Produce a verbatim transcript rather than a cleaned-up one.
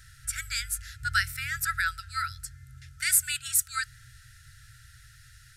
attendance, but by fans around the world. This made esports